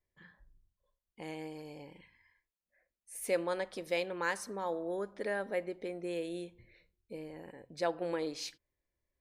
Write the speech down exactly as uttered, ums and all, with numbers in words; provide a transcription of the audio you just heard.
É... Semana que vem, no máximo a outra, vai depender aí é, de algumas